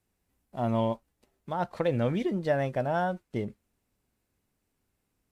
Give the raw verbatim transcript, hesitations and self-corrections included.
あの、まあこれ伸びるんじゃないかなって